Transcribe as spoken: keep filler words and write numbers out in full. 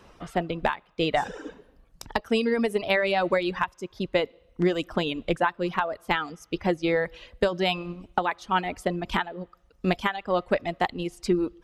sending back data. A clean room is an area where you have to keep it really clean, exactly how it sounds, because you're building electronics and mechanical mechanical equipment that needs to